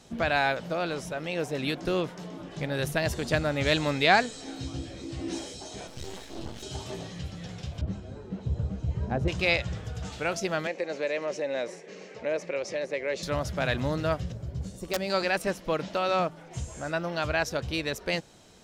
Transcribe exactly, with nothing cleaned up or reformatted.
Para todos los amigos del YouTube que nos están escuchando a nivel mundial. Así que próximamente nos veremos en las nuevas producciones de Grudge Drums para el mundo. Así que, amigo, gracias por todo. Mandando un abrazo aquí. Despensa.